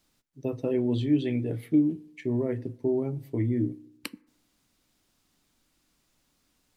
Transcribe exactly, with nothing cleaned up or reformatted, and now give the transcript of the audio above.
that I was using the flute to write a poem for you.